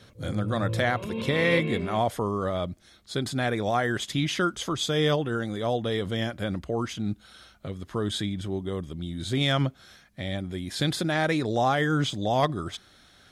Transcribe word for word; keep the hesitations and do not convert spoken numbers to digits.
And they're going to tap the keg and offer uh, Cincinnati Liars T-shirts for sale during the all-day event, and a portion of the proceeds will go to the museum. And the Cincinnati Liars Loggers